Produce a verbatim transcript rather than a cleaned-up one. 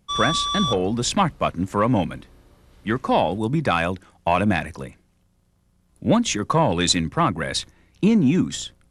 Press and hold the Smart button for a moment. Your call will be dialed automatically. Once your call is in progress, in use,